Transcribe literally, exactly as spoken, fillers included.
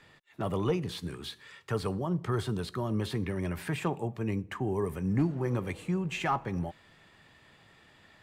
Now, the latest news tells of one person that's gone missing during an official opening tour of a new wing of a huge shopping mall.